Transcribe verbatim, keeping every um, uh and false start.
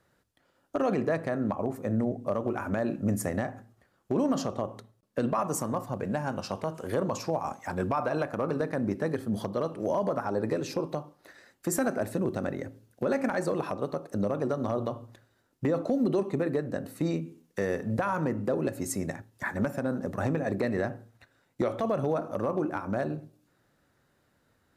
الراجل ده كان معروف انه رجل اعمال من سيناء وله نشاطات البعض صنفها بانها نشاطات غير مشروعه، يعني البعض قال لك الراجل ده كان بيتاجر في المخدرات وقبض على رجال الشرطه في سنه ألفين وثمانية. ولكن عايز اقول لحضرتك ان الراجل ده النهارده بيقوم بدور كبير جدا في دعم الدوله في سيناء. يعني مثلا ابراهيم العرجاني ده يعتبر هو رجل اعمال